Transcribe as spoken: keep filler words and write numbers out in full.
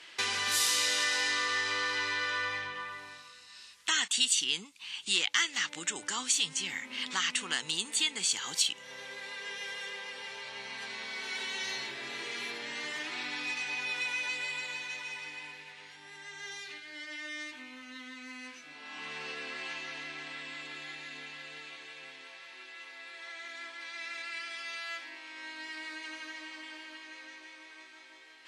大提琴也按捺不住高兴劲儿，拉出了民间的小曲。